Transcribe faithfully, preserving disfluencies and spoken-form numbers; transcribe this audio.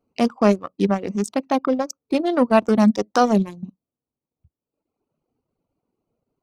El juego y varios espectáculos tienen lugar durante todo el año.